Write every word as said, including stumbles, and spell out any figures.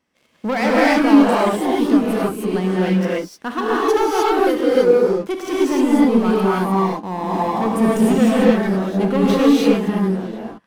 Wherever I go, he don't speak the language. 택시기사님이 많아. 어, 그래서 negotiation